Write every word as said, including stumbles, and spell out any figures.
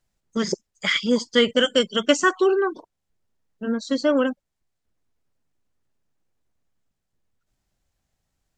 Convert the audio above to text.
Pues ay, estoy, creo que, creo que es Saturno, pero no estoy segura.